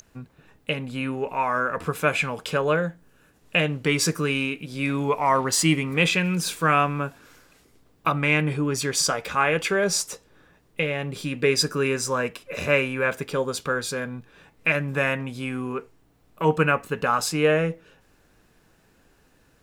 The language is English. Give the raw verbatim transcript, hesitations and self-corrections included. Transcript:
and you are a professional killer, and basically you are receiving missions from a man who is your psychiatrist, and he basically is like, hey, you have to kill this person, and then you open up the dossier,